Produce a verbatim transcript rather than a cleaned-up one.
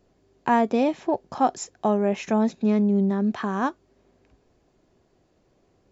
are there food courts or restaurants near Yunnan Park